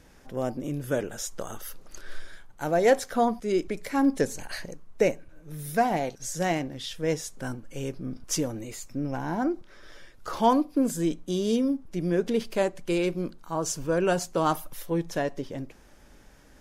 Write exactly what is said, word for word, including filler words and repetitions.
worden in Wöllersdorf. Aber jetzt kommt die pikante Sache, denn weil seine Schwestern eben Zionisten waren, konnten sie ihm die Möglichkeit geben, aus Wöllersdorf frühzeitig entfernen.